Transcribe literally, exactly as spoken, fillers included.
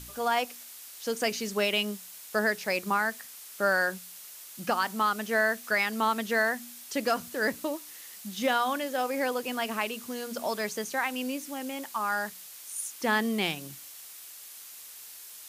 alike. She looks like she's waiting for her trademark for godmomager, grandmomager to go through. Joan is over here looking like Heidi Klum's older sister. I mean, these women are stunning.